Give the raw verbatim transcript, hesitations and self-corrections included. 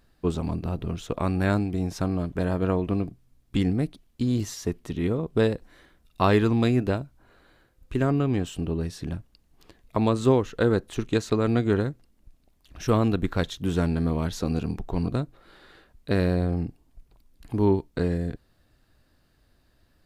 o zaman daha doğrusu anlayan bir insanla beraber olduğunu bilmek iyi hissettiriyor ve ayrılmayı da planlamıyorsun dolayısıyla. Ama zor. Evet, Türk yasalarına göre şu anda birkaç düzenleme var sanırım bu konuda. Ee, bu e,